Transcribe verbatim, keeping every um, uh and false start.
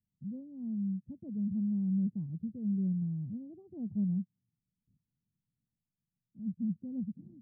ด้วยงานถ้าเกิดยังทำงานในสายที่ตัวเองเรียนมายังไงก็ต้องเจอคนนะก็เลย